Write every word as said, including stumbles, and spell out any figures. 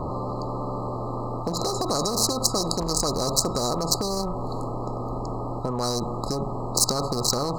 And stuff with other ships, like, you can just, like, exit the atmosphere and, like, get stuff yourself.